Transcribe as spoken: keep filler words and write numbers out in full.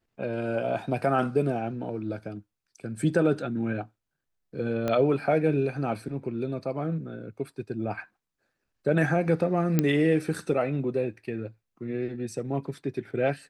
آه، احنا كان عندنا يا عم اقول لك انا، كان في ثلاث انواع. آه، اول حاجه اللي احنا عارفينه كلنا طبعا، آه، كفته اللحم. تاني حاجه طبعا ايه، في اختراعين جداد كده بيسموها كفته الفراخ.